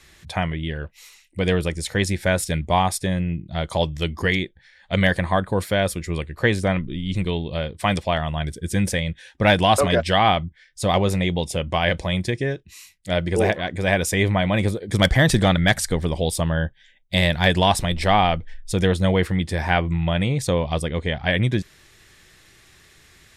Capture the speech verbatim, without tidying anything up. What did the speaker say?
time of year. But there was like this crazy fest in Boston uh, called the Great American Hardcore Fest, which was like a crazy time. You can go uh, find the flyer online. It's, it's insane. But I had lost okay. my job, so I wasn't able to buy a plane ticket uh, because cool. I because I had to save my money because because my parents had gone to Mexico for the whole summer, and I had lost my job, so there was no way for me to have money. So I was like, okay, I need to